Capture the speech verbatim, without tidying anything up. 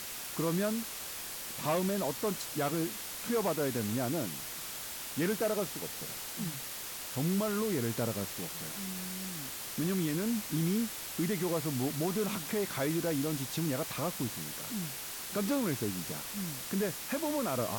그러면 다음엔 어떤 약을 투여받아야 되느냐는 얘를 따라갈 수가 없어요. 음. 정말로 얘를 따라갈 수가 없어요. 음. 왜냐면 얘는 이미 의대 교과서 모, 모든 학회 가이드라 이런 지침은 얘가 다 갖고 있으니까. 음. 깜짝 놀랐어요 진짜. 음. 근데 해보면 알아. 아